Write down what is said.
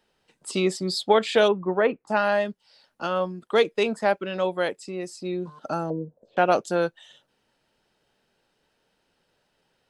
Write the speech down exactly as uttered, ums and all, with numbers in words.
T S U Sports Show. Great time. Um, great things happening over at T S U. Um, shout out to